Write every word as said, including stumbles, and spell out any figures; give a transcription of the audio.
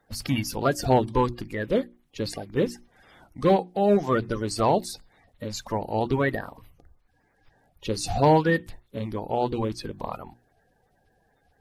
ski. So let's hold both together, just like this. Go over the results and scroll all the way down. Just hold it and go all the way to the bottom.